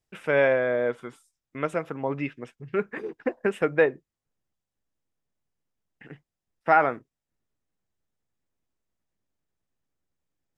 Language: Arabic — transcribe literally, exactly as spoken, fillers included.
في, في في- مثلا في المالديف مثلا. صدقني. فعلا.